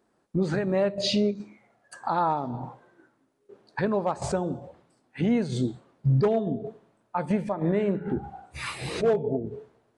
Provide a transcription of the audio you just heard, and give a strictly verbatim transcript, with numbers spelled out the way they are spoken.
nos remete a renovação, riso, dom, avivamento, fogo.